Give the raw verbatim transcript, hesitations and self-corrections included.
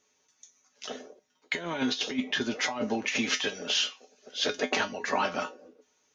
"Go and speak to the tribal chieftains," said the camel-driver.